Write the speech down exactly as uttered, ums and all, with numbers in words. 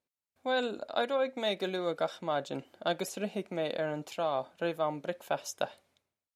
Well, I roig mé go luath gach maidin, agus rithigh mé ar an trá roimh am bricfeasta.